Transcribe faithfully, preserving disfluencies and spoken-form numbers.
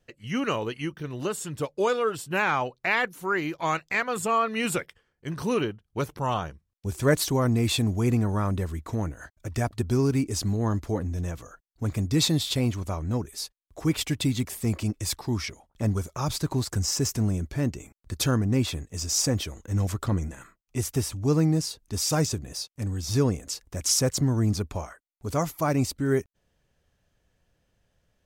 you know that you can listen to Oilers Now ad-free on Amazon Music, included with Prime. With threats to our nation waiting around every corner, adaptability is more important than ever. When conditions change without notice, quick strategic thinking is crucial. And with obstacles consistently impending, determination is essential in overcoming them. It's this willingness, decisiveness, and resilience that sets Marines apart. With our fighting spirit,